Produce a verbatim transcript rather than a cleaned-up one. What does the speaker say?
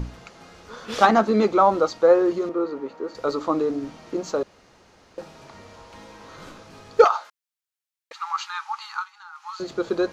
Keiner will mir glauben, dass Bell hier ein Bösewicht ist. Also von den Inside. Ja. Nochmal schnell, wo die Arena, wo sie sich befindet.